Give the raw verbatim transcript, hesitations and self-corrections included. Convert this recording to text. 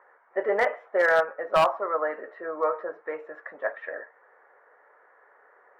The de Nit's theorem is also related to Rota's basis conjecture.